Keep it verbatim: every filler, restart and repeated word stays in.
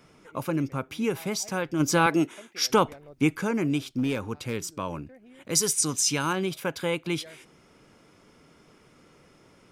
auf einem Papier festhalten und sagen, stopp, wir können nicht mehr Hotels bauen. Es ist sozial nicht verträglich,